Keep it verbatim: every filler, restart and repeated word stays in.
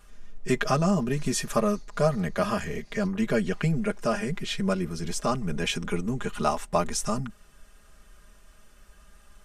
एक आला अमरीकी सिफारतकार ने कहा है कि अमरीका यकीन रखता है कि शिमाली वज़ीरिस्तान में दहशतगर्दों के खिलाफ पाकिस्तान